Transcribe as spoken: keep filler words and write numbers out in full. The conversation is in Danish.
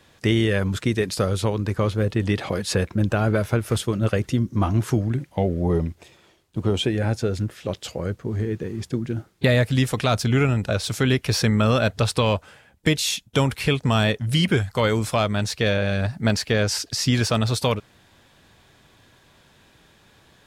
Det er måske den størrelsesorden. Det kan også være, at det er lidt højt sat, men der er i hvert fald forsvundet rigtig mange fugle, og øh, du kan jo se, at jeg har taget sådan en flot trøje på her i dag i studiet. Ja, jeg kan lige forklare til lytterne, der selvfølgelig ikke kan se med, at der står bitch, don't kill my vibe, går jeg ud fra, at man skal, man skal sige det sådan, og så står det